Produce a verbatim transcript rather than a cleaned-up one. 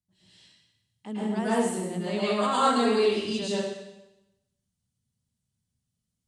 And, and Rezin, and they were on their way to Egypt,